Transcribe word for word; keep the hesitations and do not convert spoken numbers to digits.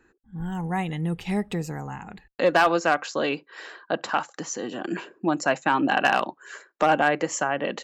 Ah, right. And no characters are allowed. That was actually a tough decision once I found that out. But I decided